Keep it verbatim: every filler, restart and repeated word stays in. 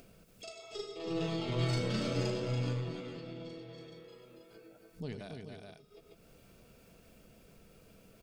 Look at that. Look at that.